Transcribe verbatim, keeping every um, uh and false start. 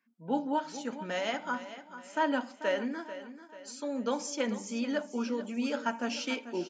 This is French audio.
Beauvoir-sur-Mer, Fallertaine sont d'anciennes îles aujourd'hui rattachées au